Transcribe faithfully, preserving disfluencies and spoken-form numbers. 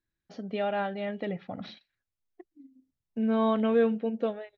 Sentí ahora alguien en el teléfono. No, no veo un punto medio.